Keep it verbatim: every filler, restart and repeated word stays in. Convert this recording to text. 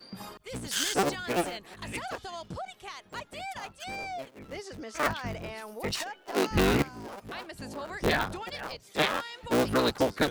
This is Miss Johnson. I said I saw a putty cat. I did, I did. This is Miss Hyde, and what's up, dog? Hi, Missus Holbert. Yeah. Doing it. It's time for it was really cool.